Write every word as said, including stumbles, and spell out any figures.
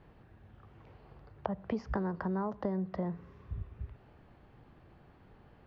подписка на канал тнт